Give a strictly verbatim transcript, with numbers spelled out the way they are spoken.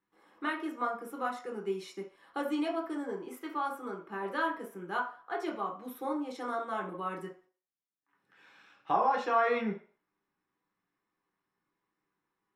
Merkez Bankası Başkanı değişti. Hazine Bakanı'nın istifasının perde arkasında acaba bu son yaşananlar mı vardı? Hava Şahin